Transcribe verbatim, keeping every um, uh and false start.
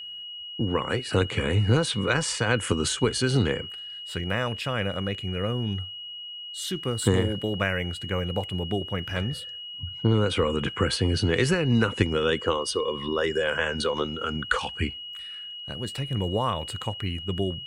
Right, okay. That's, that's sad for the Swiss, isn't it? So now China are making their own super small yeah. ball bearings to go in the bottom of ballpoint pens. Well, that's rather depressing, isn't it? Is there nothing that they can't sort of lay their hands on and, and copy? It was taking them a while to copy the ball